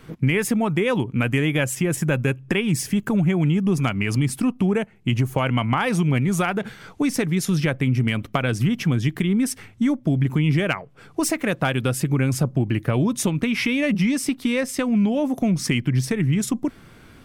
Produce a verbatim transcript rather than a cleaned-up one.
Nesse modelo, na Delegacia Cidadã três ficam reunidos na mesma estrutura e de forma mais humanizada os serviços de atendimento para as vítimas de crimes e o público em geral. O secretário da Segurança Pública, Hudson Teixeira, disse que esse é um novo conceito de serviço por...